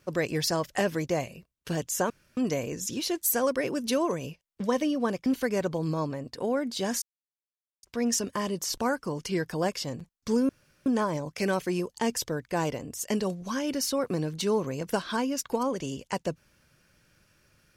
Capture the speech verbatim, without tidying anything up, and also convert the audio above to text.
Celebrate yourself every day, but some days you should celebrate with jewelry. Whether you want an unforgettable moment or just bring some added sparkle to your collection, Blue Nile can offer you expert guidance and a wide assortment of jewelry of the highest quality at the